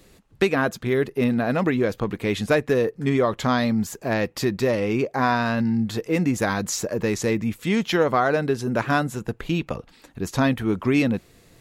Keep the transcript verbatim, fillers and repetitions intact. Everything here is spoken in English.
big ads appeared in a number of U S publications like the New York Times uh, today, and in these ads they say the future of Ireland is in the hands of the people. It is time to agree on a